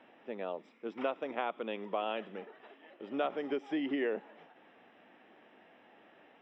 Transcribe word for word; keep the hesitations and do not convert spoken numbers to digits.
anything else. There's nothing happening behind me. There's nothing to see here.